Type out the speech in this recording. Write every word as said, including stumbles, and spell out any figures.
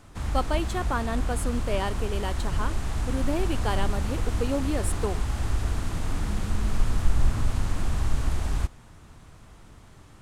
पपईच्या पानांपासून तयार केलेला चहा हृदयविकारामध्ये उपयोगी असतो.